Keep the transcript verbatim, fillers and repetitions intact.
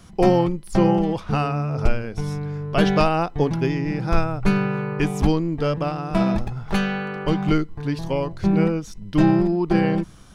und so heiß. Bei Spar und Reha ist wunderbar und glücklich trocknest du den